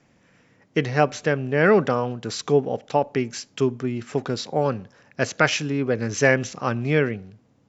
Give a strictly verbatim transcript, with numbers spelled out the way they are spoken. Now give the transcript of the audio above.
It helps them narrow down the scope of topics to be focused on, especially when exams are nearing.